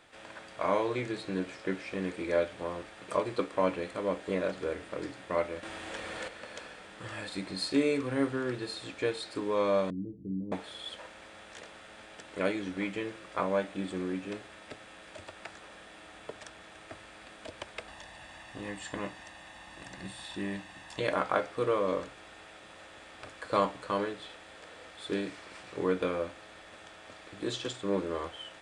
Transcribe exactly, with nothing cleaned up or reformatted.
I'll leave this in the description if you guys want. I'll leave the project. How about, yeah, that's better if I leave the project. As you can see, whatever, this is just to uh, make the mouse. Yeah, I use region. I like using region. Yeah, I'm just gonna, let's see. Yeah, I, I put a com comments, see, where the, it's just to move the mouse.